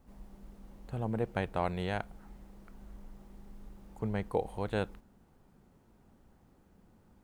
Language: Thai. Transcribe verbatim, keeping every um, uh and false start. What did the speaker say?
ถ้าเราไม่ได้ไปตอนนี้คุณไมโกะเขาจะ